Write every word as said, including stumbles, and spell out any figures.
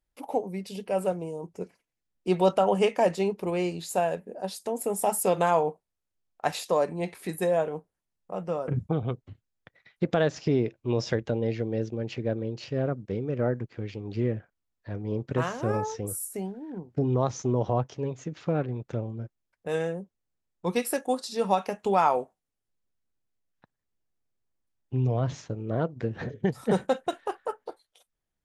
Para o convite de casamento e botar um recadinho para o ex, sabe. Acho tão sensacional a historinha que fizeram. Eu adoro. E parece que no sertanejo mesmo, antigamente, era bem melhor do que hoje em dia. É a minha impressão, Ah, assim. sim. O nosso no rock nem se fala, então, né? É. O que que você curte de rock atual? Nossa, nada.